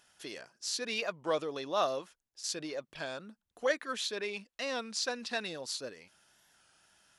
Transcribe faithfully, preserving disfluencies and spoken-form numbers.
City of Brotherly Love, City of Penn, Quaker City, and Centennial City.